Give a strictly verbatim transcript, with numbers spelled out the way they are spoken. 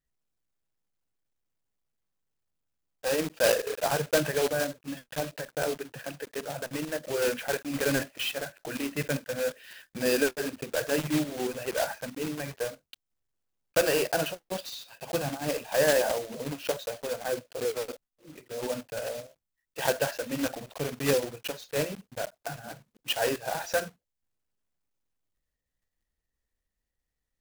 فاهم؟ فعارف بقى انت جو بقى ابن خالتك بقى وبنت خالتك تبقى اعلى منك ومش عارف مين جيرانك في الشارع في كليه ايه، فانت م- لازم تبقى زيه وده هيبقى احسن منك ده. فانا ايه، انا شخص هتاخدها معايا الحياه، او انا الشخص هياخدها معايا بالطريقه دي، اللي هو انت في حد احسن منك وبتقارن بيا وبين شخص تاني، لا انا مش عايزها احسن.